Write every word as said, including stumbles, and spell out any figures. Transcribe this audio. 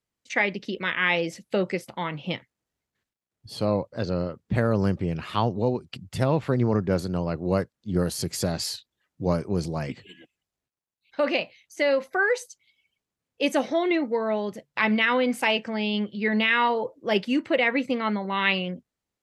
tried to keep my eyes focused on him. So as a Paralympian, how, what, tell for anyone who doesn't know, like what your success, what was like. Okay. So first, it's a whole new world. I'm now in cycling. You're now like, you put everything on the line